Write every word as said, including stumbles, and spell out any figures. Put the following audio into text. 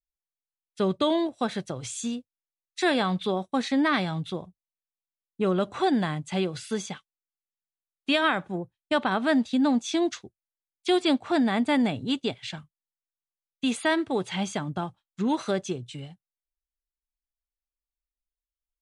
走东或是走西，这样做或是那样做。有了困难才有思想。第二步，要把问题弄清楚，究竟困难在哪一点上。第三步才想到如何解决。